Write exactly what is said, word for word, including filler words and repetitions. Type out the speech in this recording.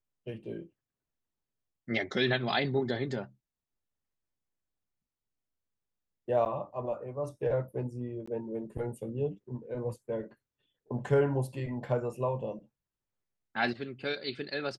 Richtig. Ja, Köln hat nur einen Punkt dahinter. Ja, aber Elversberg, wenn sie, wenn, wenn Köln verliert und Elversberg und Köln muss gegen Kaiserslautern. Also ich finde ich find Elversberg